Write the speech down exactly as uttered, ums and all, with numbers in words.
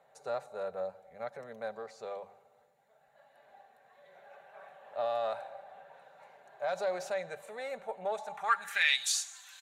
stuff that uh, you're not going to remember, so. Uh, as I was saying, the three impo- most important things